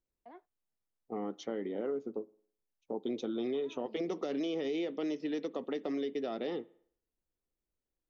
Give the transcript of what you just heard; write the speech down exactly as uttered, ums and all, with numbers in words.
है ना। हाँ अच्छा आइडिया है वैसे तो। शॉपिंग चल लेंगे, हाँ शॉपिंग तो करनी है ही अपन, इसीलिए तो कपड़े कम लेके जा रहे हैं।